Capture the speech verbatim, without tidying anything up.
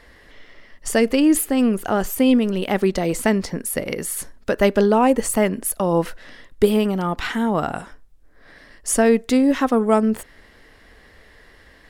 So these things are seemingly everyday sentences, but they belie the sense of being in our power. So do have a run th-